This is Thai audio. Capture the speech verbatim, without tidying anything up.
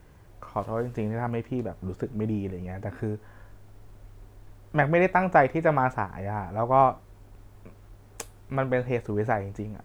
ขอโทษจริงๆที่ทำให้พี่แบบรู้สึกไม่ดีอะไรเงี้ยแต่คือแม็กไม่ได้ตั้งใจที่จะมาสายอะแล้วก็มันเป็นเหตุสุดวิสัยจริงๆอะ